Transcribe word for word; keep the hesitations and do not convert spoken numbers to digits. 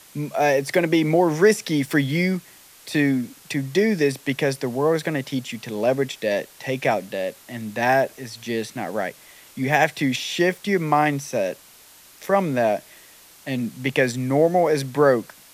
uh, it's going to be more risky for you to to do this because the world is going to teach you to leverage debt, take out debt, and that is just not right. You have to shift your mindset from that, and because normal is broke,